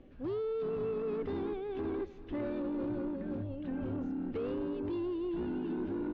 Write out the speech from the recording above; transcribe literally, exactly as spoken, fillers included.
Sweetest dreams, baby,